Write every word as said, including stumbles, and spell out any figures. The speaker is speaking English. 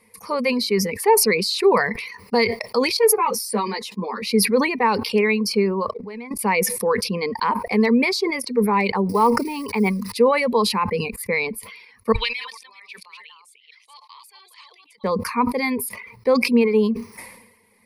clothing, shoes, and accessories, sure. But Alicia is about so much more. She's really about catering to women size fourteen and up, and their mission is to provide a welcoming and enjoyable shopping experience for women with larger bodies, while also helping to build confidence, build community,